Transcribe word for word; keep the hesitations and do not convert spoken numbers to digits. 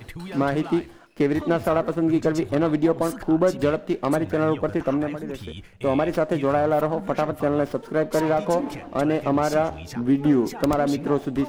માહિતી કેવી રીતના શાળા પસંદગી કરવી એનો વિડીયો પણ ખૂબ જ ઝડપથી અમારી ચેનલ ઉપરથી તમને મળી રહેશે. તો અમારી સાથે જોડાયેલા રહો, ફટાફટ ચેનલને સબસ્ક્રાઇબ કરી રાખો અને અમારા વિડીયો તમારા મિત્રો સુધી